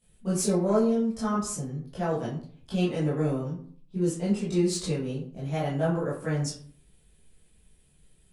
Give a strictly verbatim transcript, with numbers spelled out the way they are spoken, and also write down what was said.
When Sir William Thompson Kelvin came in the room, he was introduced to me and had a number of friends